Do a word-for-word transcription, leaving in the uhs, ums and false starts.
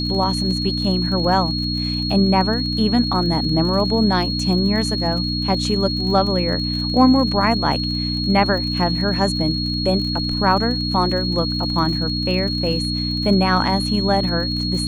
blossoms became her well, and never, even on that memorable night ten years ago, had she looked lovelier or more bride-like. Never had her husband bent a prouder, fonder look upon her fair face than now as he led her to the